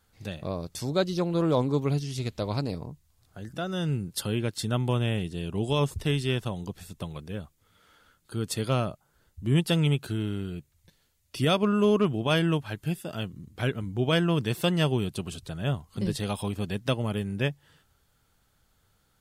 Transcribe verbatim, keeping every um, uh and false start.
네. 어, 두 가지 정도를 언급을 해주시겠다고 하네요. 아, 일단은 저희가 지난번에 이제 로그아웃 스테이지에서 언급했었던 건데요. 그 제가 묘밀장님이 그 디아블로를 모바일로 발표했, 아니, 발, 모바일로 냈었냐고 여쭤보셨잖아요. 근데 네. 제가 거기서 냈다고 말했는데,